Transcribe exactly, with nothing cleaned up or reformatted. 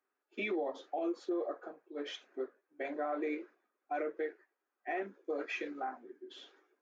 He was also accomplished with Bengali, Arabic and Persian languages.